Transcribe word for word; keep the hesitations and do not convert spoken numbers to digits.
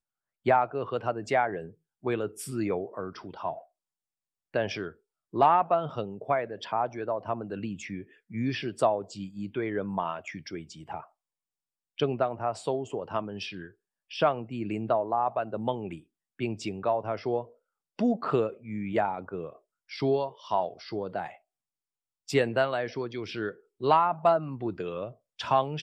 雅各和他的家人为了自由而出逃，但是拉班很快地察觉到他们的力屈，于是召集一队人马去追击他。正当他搜索他们时，上帝临到拉班的梦里，并警告他说：不可与雅各说好说歹。简单来说，就是拉班不得，常